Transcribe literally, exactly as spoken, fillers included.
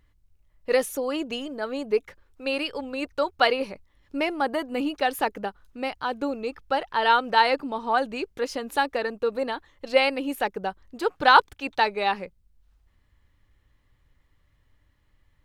ਰਸੋਈ ਦੀ ਨਵੀਂ ਦਿੱਖ ਮੇਰੀ ਉਮੀਦ ਤੋਂ ਪਰੇ ਹੈ, ਮੈਂ ਮਦਦ ਨਹੀਂ ਕਰ ਸਕਦਾ। ਮੈਂ ਆਧੁਨਿਕ ਪਰ ਆਰਾਮਦਾਇਕ ਮਾਹੌਲ ਦੀ ਪ੍ਰਸ਼ੰਸਾ ਕਰਨ ਤੋਂ ਬਿਨਾਂ ਰਹਿ ਨਹੀਂ ਸਕਦਾ ਜੋ ਪ੍ਰਾਪਤ ਕੀਤਾ ਗਿਆ ਹੈ।